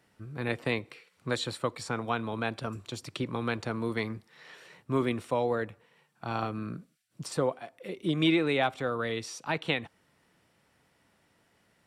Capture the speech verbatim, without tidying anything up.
And I think let's just focus on one, momentum, just to keep momentum moving, moving forward. Um, so immediately after a race, I can't